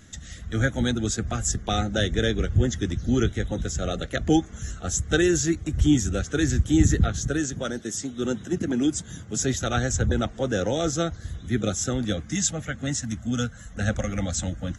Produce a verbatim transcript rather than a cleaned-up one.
Eu recomendo você participar da egrégora quântica de cura que acontecerá daqui a pouco, às treze e quinze, das treze e quinze às treze e quarenta e cinco, durante trinta minutos, você estará recebendo a poderosa vibração de altíssima frequência de cura da reprogramação quântica.